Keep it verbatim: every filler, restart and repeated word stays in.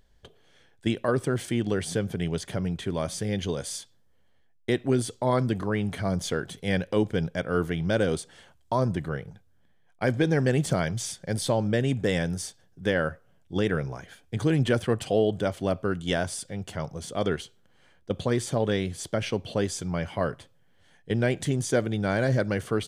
The Arthur Fiedler Symphony was coming to Los Angeles. It was on the Green concert and open at Irving Meadows on the Green. I've been there many times and saw many bands there later in life, including Jethro Tull, Def Leppard, Yes, and countless others. The place held a special place in my heart. In nineteen seventy-nine, I had my first